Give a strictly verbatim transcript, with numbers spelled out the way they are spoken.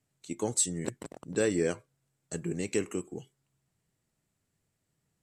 qui continue, d'ailleurs, à donner quelques cours.